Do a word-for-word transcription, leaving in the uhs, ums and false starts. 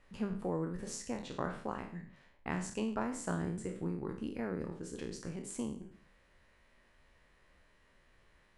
came forward with a sketch of our flyer, asking by signs if we were the aerial visitors they had seen.